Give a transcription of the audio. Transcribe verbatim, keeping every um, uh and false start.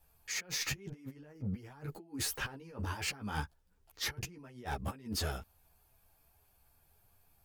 षष्ठी देवीलाई बिहारको स्थानीय भाषामा छठी मैया भनिन्छ।